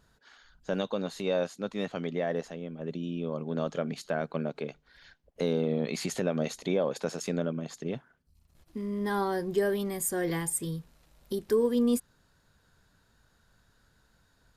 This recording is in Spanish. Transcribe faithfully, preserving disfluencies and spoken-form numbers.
O sea, no conocías, no tienes familiares ahí en Madrid o alguna otra amistad con la que eh, hiciste la maestría o estás haciendo la maestría. No, yo vine sola, sí. ¿Y tú viniste?